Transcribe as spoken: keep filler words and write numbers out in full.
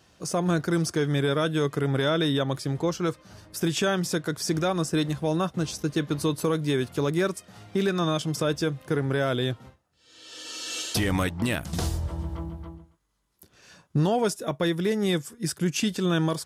Самое крымское в мире радио, Крым Реалии, я Максим Кошелев. Встречаемся, как всегда, на средних волнах на частоте пятьсот сорок девять килогерц или на нашем сайте Крым Реалии. Тема дня. Новость о появлении в исключительной морской